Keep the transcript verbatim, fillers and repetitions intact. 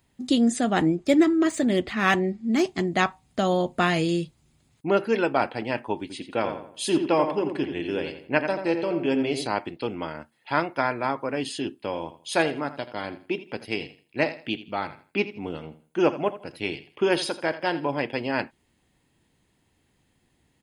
คิงสวรรค์จะนำมาเสนอทานในอันดับต่อไปเมื่อขึ้นระบาดพยาธิโควิด สิบเก้า สืบต่อเพิ่มขึ้นเรื่อยๆนับตั้งแต่ต้นเดือนเมษายนเป็นต้นมาทางการลาวก็ได้สืบต่อใช้มาตรการปิดประเทศและปิดบ้านปิดเมืองเกือบหมดประเทศเพื่อสกัดกั้นบ่ให้พยาธิ